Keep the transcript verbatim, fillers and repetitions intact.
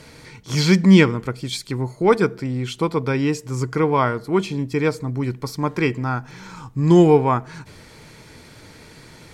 ежедневно практически выходят и что-то да есть, да закрывают. Очень интересно будет посмотреть на нового